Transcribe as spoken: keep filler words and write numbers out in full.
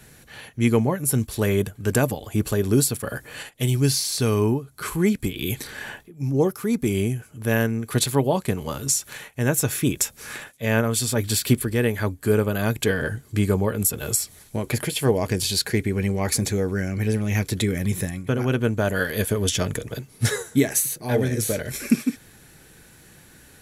Viggo Mortensen played the devil. He played Lucifer, and he was so creepy, more creepy than Christopher Walken was. And that's a feat. And I was just like, just keep forgetting how good of an actor Viggo Mortensen is. Well, because Christopher Walken's just creepy when he walks into a room. He doesn't really have to do anything. But it would have been better if it was John Goodman. Yes, always. Everything's better.